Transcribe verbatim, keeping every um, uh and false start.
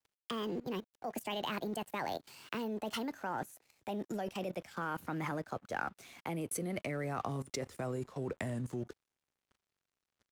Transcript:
and, you know, orchestrated out in Death Valley. And they came across, they located the car from the helicopter, and it's in an area of Death Valley called Anvil